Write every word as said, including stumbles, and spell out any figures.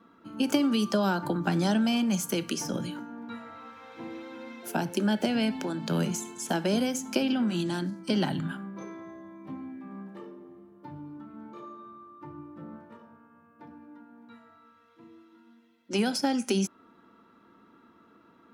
y te invito a acompañarme en este episodio. Fátima T V punto es, saberes que iluminan el alma. Dios Altísimo,